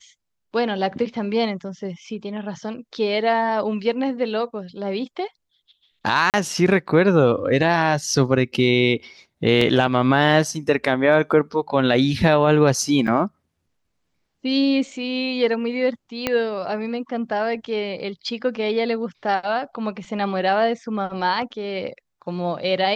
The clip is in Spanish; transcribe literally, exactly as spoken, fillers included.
Bueno, la actriz también, entonces sí, tienes razón, que era Un Viernes de Locos, ¿la viste? Ah, sí recuerdo. Era sobre que eh, la mamá se intercambiaba el cuerpo con la hija o algo así, ¿no? Sí, sí, era muy divertido. A mí me encantaba que el chico que a ella le gustaba, como que se enamoraba de su mamá, que como era